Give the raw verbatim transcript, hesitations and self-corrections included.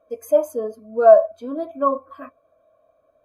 successors were Juliet Low Packard